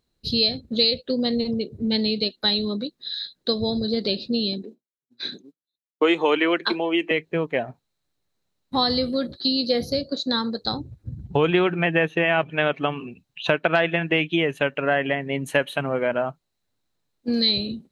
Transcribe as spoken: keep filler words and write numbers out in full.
की है। Red to मैंने मैं नहीं देख पाई हूँ अभी, तो वो मुझे देखनी है अभी। कोई हॉलीवुड की मूवी देखते हो क्या? हॉलीवुड की जैसे कुछ नाम बताओ। हॉलीवुड में जैसे आपने मतलब शटर आइलैंड देखी है? शटर आइलैंड, इंसेप्शन वगैरह। नहीं।